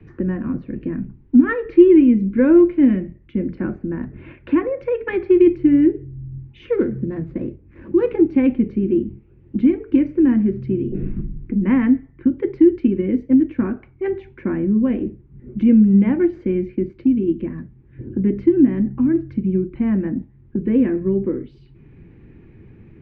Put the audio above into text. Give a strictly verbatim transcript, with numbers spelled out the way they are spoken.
The man answered again. My T V is broken, Jim tells the man. Can you take my T V too? Sure, the man says. We can take your T V. Jim gives the man his T V. The man put the two T Vs in the truck and drive away. Jim never sees his T V again. The two men aren't T V repairmen. They are robbers.